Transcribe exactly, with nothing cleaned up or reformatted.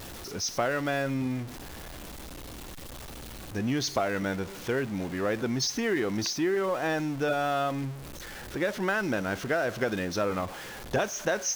Spider-Man, the new Spider-Man, the third movie, right? The Mysterio, Mysterio, and um, the guy from Ant-Man. I forgot. I forgot the names. I don't know. That's that's